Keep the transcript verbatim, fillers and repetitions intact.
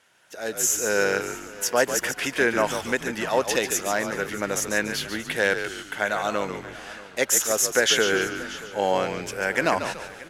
als äh, zweites Kapitel noch mit in die Outtakes rein, oder wie man das nennt, Recap, keine Ahnung, extra Special und äh, genau.